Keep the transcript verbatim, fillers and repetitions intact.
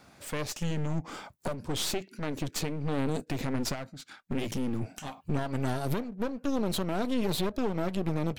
fast lige nu. Om på sigt man kan tænke noget andet, det kan man sagtens, men ikke lige nu. Ja. Nå, men og hvem, hvem bider man så mærke i? Altså jeg bider mærke i blandt andet